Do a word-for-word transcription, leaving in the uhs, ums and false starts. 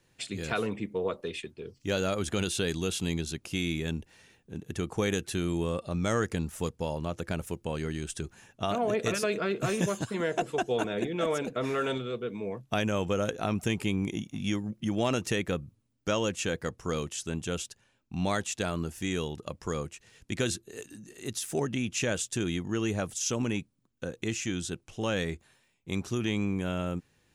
actually yes. telling people what they should do. Yeah, I was going to say listening is a key, and, and to equate it to uh, American football, not the kind of football you're used to. Uh, no, I, I, like, I, I watch the American football now. You know, and I'm learning a little bit more. I know, but I, I'm thinking you you want to take a Belichick approach than just march down the field approach, because it's four D chess too. You really have so many uh, issues at play, including uh,